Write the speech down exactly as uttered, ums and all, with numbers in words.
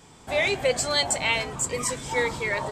Very vigilant and insecure here at the